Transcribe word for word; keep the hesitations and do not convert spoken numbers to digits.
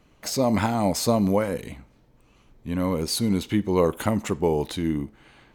somehow, some way, you know, as soon as people are comfortable to